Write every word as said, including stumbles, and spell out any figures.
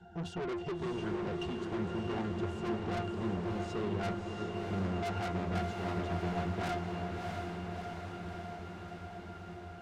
some sort of hip injury that keeps them from going to full depth in, in say, uh, you know, a heavy restaurant or something like that.